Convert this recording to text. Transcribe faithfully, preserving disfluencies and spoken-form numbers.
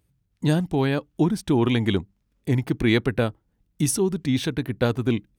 ഞാൻ പോയ ഒരു സ്റ്റോറിലെങ്കിലും എനിക്ക് പ്രിയപ്പെട്ട ഇസോദ് ടി ഷർട്ട് കിട്ടാത്തതിൽ